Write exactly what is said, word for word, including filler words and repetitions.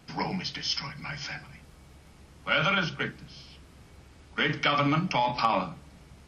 Rome has destroyed my family. Where there is greatness, great government or power,